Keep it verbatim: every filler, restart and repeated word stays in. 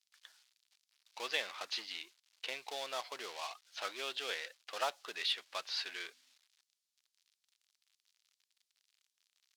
ごぜんはちじ、健康な捕虜は作業所へトラックで出発する。